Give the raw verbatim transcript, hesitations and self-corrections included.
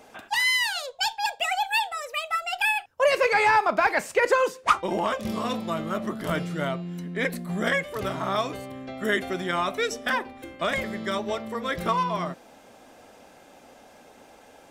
Yay! Make me a billion rainbows, Rainbow Maker! What do you think I am, a bag of Skittles? Oh, I love my leprechaun trap. It's great for the house, great for the office. Heck, I even got one for my car.